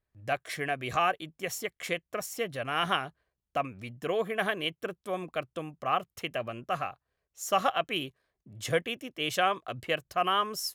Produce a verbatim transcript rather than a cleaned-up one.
दक्षिणबिहार् इत्यस्य क्षेत्रस्य जनाः तं विद्रोहिणः नेतृत्वं कर्तुं प्रार्थितवन्तः, सः अपि झटिति तेषाम् अभ्यर्थनां स्वीकृतवान्।